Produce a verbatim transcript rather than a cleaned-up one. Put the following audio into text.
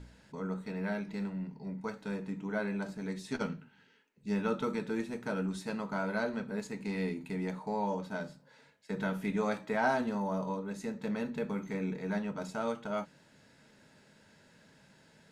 por lo general tiene un, un puesto de titular en la selección. Y el otro que tú dices, claro, Luciano Cabral, me parece que, que viajó, o sea, se transfirió este año o, o recientemente, porque el, el año pasado estaba